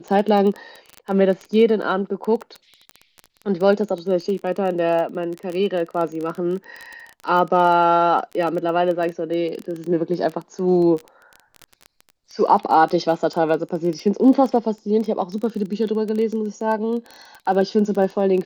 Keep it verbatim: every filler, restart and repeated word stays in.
Zeit lang haben wir das jeden Abend geguckt und ich wollte das auch tatsächlich weiter in der meiner Karriere quasi machen. Aber ja, mittlerweile sage ich so, nee, das ist mir wirklich einfach zu, zu abartig, was da teilweise passiert. Ich finde es unfassbar faszinierend. Ich habe auch super viele Bücher drüber gelesen, muss ich sagen. Aber ich finde so bei vor allen Dingen